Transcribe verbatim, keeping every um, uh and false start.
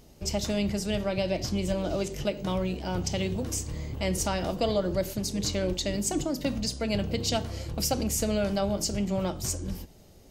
Tattooing, because whenever I go back to New Zealand I always collect Maori um, tattoo books, and so I've got a lot of reference material too, and sometimes people just bring in a picture of something similar and they'll want something drawn up